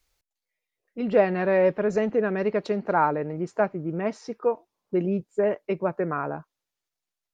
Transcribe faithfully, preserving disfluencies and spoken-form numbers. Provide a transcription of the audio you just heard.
Il genere è presente in America Centrale negli stati di Messico, Belize e Guatemala.